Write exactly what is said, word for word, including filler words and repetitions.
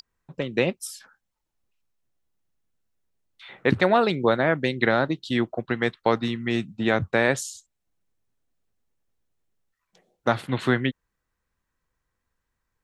Tem dentes? Ele tem uma língua, né? Bem grande, que o comprimento pode medir até s- na- no formigueiro.